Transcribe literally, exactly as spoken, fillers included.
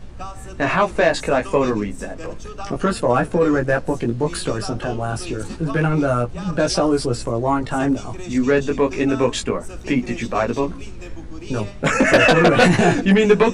Now, how fast could I photo read that book? Well, first of all, I photo read that book in a bookstore sometime last year. It's been on the bestsellers list for a long time now. You read the book in the bookstore. Pete, did you buy the book? No. You mean the book